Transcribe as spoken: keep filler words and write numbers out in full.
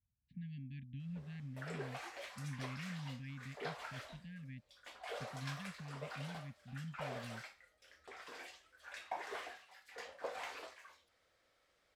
ਨਵੰਬਰ ਦੋ ਹਜ਼ਾਰ ਨੌ ਨੂੰ ਅੰਧੇਰੀ ਮੁੰਬਈ ਦੇ ਇੱਕ ਹਸਪਤਾਲ ਵਿੱਚ ਇਕਵੰਜਾ ਸਾਲ ਦੀ ਉਮਰ ਵਿੱਚ ਦਮ ਤੋੜ ਗਏ।